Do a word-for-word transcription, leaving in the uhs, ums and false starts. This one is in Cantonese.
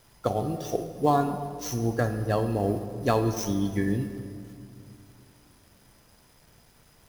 港島灣附近有無幼稚園？